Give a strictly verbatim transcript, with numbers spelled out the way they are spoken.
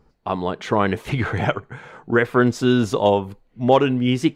I'm like trying to figure out references of modern music